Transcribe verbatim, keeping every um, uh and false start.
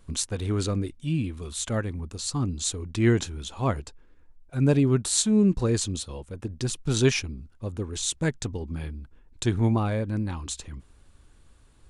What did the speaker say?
that he was on the eve of starting with the son so dear to his heart, and that he would soon place himself at the disposition of the respectable men to whom I had announced him.